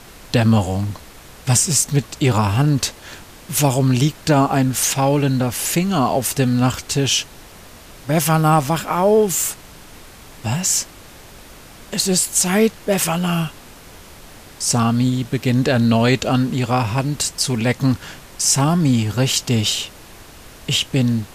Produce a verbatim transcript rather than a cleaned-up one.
Dämmerung. Was ist mit ihrer Hand? Warum liegt da ein faulender Finger auf dem Nachttisch? Befana, wach auf! Was? Es ist Zeit, Befana! Sami beginnt erneut an ihrer Hand zu lecken. Sami, richtig. Ich bin